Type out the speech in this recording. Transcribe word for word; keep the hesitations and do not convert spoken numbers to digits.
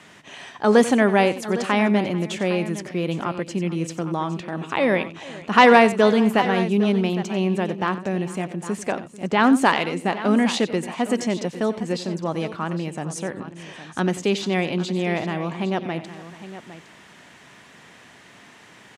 A listener writes, retirement in the trades is creating opportunities for long-term hiring. The high-rise buildings that my union maintains are the backbone of San Francisco. A downside is that ownership is hesitant to fill positions while the economy is uncertain. I'm a stationary engineer, and I will hang up my